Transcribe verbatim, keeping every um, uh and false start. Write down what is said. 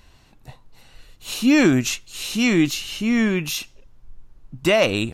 huge, huge, huge day